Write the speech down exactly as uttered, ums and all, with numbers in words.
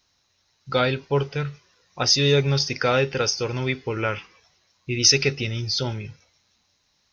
Gail Porter ha sido diagnosticada de trastorno bipolar y dice que tiene insomnio.